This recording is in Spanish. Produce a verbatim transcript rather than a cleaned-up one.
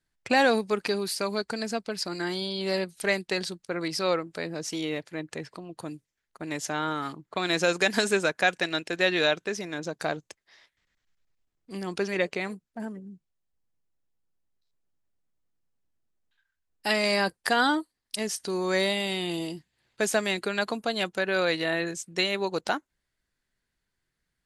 Claro, porque justo fue con esa persona ahí de frente del supervisor, pues así de frente es como con, con esa, con esas ganas de sacarte, no antes de ayudarte, sino de sacarte. No, pues mira que a mí- eh, acá estuve pues también con una compañía, pero ella es de Bogotá.